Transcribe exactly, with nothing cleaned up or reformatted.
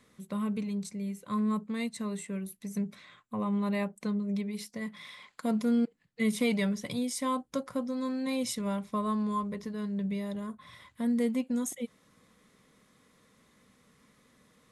daha bilinçliyiz. Anlatmaya çalışıyoruz bizim halamlara yaptığımız gibi işte kadın e, şey diyor mesela inşaatta kadının ne işi var falan muhabbeti döndü bir ara. Hani dedik nasıl